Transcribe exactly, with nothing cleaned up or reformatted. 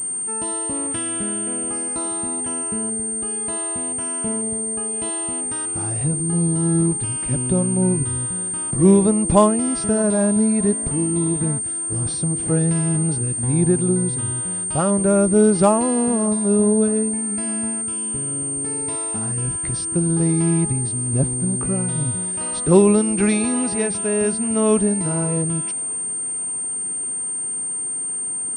I have moved and kept on moving, proven points that I needed proving, lost some friends that needed losing, found others on the way. I have kissed the ladies and left them crying, stolen dreams, yes, there's no denying.